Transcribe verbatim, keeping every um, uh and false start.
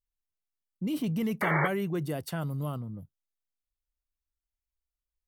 N'ihi gịnị ka mbara igwe ji acha anụnụ anụnụ?